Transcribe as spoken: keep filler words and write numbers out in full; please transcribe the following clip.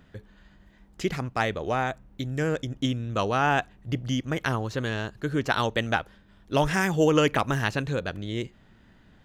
ที่ทำไปแบบว่าอินเนอร์อินอินแบบว่าดิบๆไม่เอาใช่ไหมก็คือจะเอาเป็นแบบร้องไห้โฮเลยกลับมาหาฉันเถอะแบบนี้